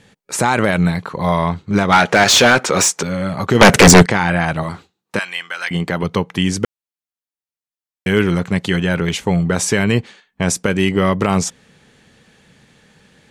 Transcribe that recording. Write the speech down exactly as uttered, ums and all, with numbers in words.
Sarvernek a leváltását, azt a következő kárára tenném be leginkább a top tízbe. Örülök neki, hogy erről is fogunk beszélni, ez pedig a Brunson